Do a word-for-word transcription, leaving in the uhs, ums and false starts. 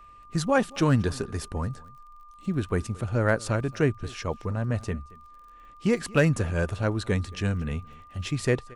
His wife joined us at this point. He was waiting for her outside a draper's shop when I met him. He explained to her that I was going to Germany, and she said,